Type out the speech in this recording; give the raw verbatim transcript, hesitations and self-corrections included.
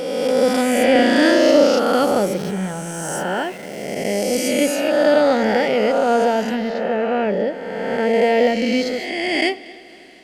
bazı kimyalar. Spesifik alanda evet bazı alternatifler vardı. Yani değerlendirmeye çalışıyoruz.